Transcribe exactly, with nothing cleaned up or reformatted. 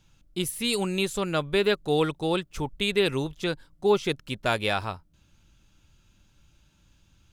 इस्सी उन्नी सौ नब्बै दे कोल-कोल छुट्टी दे रूप च घोशत कीता गेआ हा।